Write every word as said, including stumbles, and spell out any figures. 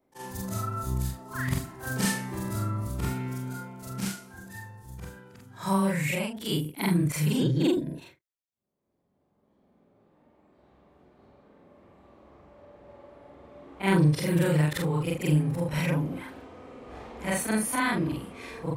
Har Reggie en tvilling? Äntligen rullar tåget in på perrongen. Hästen Sammy och